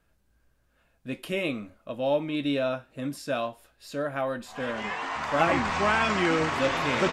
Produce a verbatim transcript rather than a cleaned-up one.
The king of all media himself, Sir Howard Stern, crown, I crown you the king. The